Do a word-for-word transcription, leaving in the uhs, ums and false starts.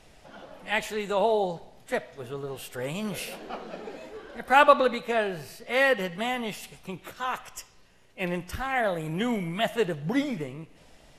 Actually, the whole trip was a little strange. Probably because Ed had managed to concoct an entirely new method of breathing